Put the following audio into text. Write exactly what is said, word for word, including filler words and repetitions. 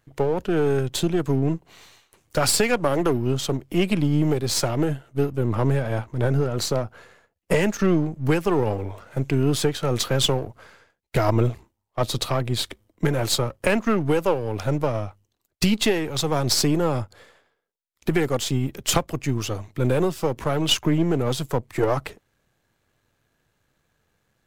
bort øh, tidligere på ugen. Der er sikkert mange derude, som ikke lige med det samme ved, hvem ham her er. Men han hedder altså Andrew Weatherall. Han døde seksoghalvtreds år gammel. Ret så tragisk. Men altså, Andrew Weatherall, han var D J, og så var han senere, det vil jeg godt sige, topproducer. Blandt andet for Primal Scream, men også for Bjørk.